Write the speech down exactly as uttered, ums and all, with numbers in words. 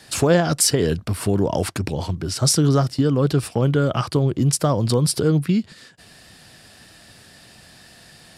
vorher erzählt, bevor du aufgebrochen bist? Hast du gesagt, hier Leute, Freunde, Achtung, Insta und sonst irgendwie?